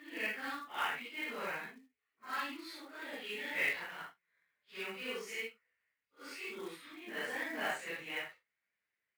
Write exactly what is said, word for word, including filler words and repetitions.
لڑکا پارٹی کے دوران مایوس ہو کر اکیلا بیٹھا تھا کیونکہ اسے اس کے دوستوں نے نظر انداز کر دیا۔